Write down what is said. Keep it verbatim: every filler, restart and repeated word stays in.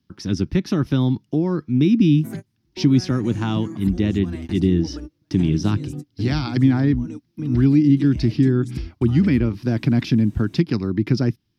works as a Pixar film, or maybe should we start with how indebted it is to Miyazaki? Yeah, I mean, I'm really eager to hear what you made of that connection in particular, because I